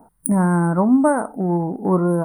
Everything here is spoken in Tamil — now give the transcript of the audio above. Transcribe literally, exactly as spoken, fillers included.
ரொம்ப ஒரு